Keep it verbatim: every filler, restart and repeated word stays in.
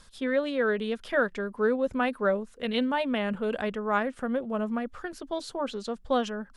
Peculiarity of character grew with my growth, and in my manhood I derived from it one of my principal sources of pleasure.